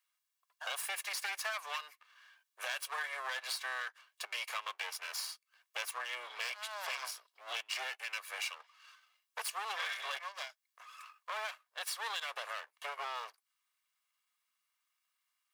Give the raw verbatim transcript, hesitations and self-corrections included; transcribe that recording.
All fifty states have one. That's where you register to become a business. That's where you make oh. things legit and official. That's really yeah, like, like know that. Oh yeah, it's really not that hard. Google